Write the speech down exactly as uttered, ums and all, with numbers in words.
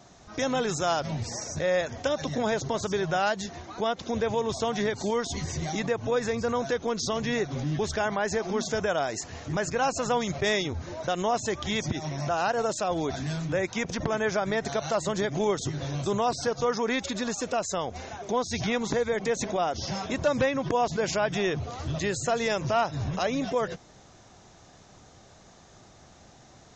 penalizado, é, tanto com responsabilidade quanto com devolução de recursos e depois ainda não ter condição de buscar mais recursos federais. Mas graças ao empenho da nossa equipe da área da saúde, da equipe de planejamento e captação de recursos, do nosso setor jurídico de licitação, conseguimos reverter esse quadro. E também não posso deixar de, de salientar a importância